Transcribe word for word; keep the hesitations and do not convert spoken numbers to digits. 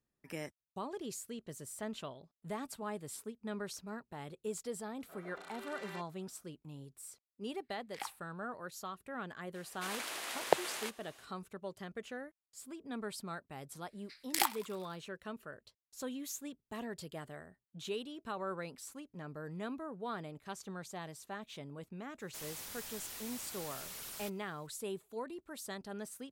Quality sleep is essential. That's why the Sleep Number Smart Bed is designed for your ever-evolving sleep needs. Need a bed that's firmer or softer on either side? Helps you sleep at a comfortable temperature? Sleep Number Smart Beds let you individualize your comfort, so you sleep better together. J D Power ranks Sleep Number number one in customer satisfaction with mattresses purchased in-store. And now save forty percent on the Sleep